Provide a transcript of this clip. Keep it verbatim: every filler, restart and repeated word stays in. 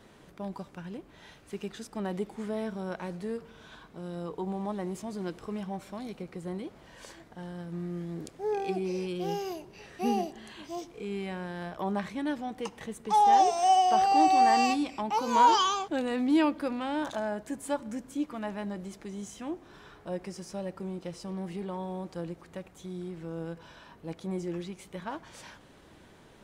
Pas encore parlé. C'est quelque chose qu'on a découvert euh, à deux euh, au moment de la naissance de notre premier enfant il y a quelques années. Euh, et et euh, on n'a rien inventé de très spécial. Par contre, on a mis en commun, on a mis en commun euh, toutes sortes d'outils qu'on avait à notre disposition, euh, que ce soit la communication non violente, l'écoute active, euh, la kinésiologie, et cetera.